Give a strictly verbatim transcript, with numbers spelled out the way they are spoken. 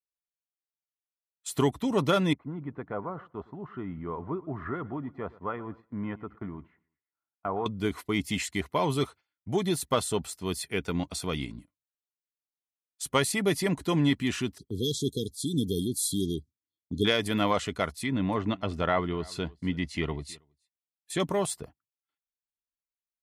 Структура данной книги такова, что, слушая ее, вы уже будете осваивать метод-ключ, а отдых в поэтических паузах будет способствовать этому освоению. Спасибо тем, кто мне пишет: «Ваши картины дают силы. Глядя на ваши картины, можно оздоравливаться, медитировать». Все просто.